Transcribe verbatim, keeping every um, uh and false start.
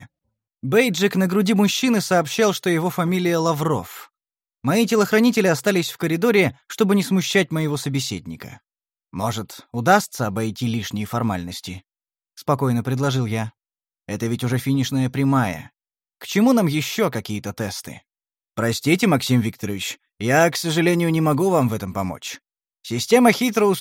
Бейджик на груди мужчины сообщал, что его фамилия Лавров. Мои телохранители остались в коридоре, чтобы не смущать моего собеседника. «Может, удастся обойти лишние формальности?» — спокойно предложил я. «Это ведь уже финишная прямая. К чему нам еще какие-то тесты?» «Простите, Максим Викторович, я, к сожалению, не могу вам в этом помочь. Система хитро устроена.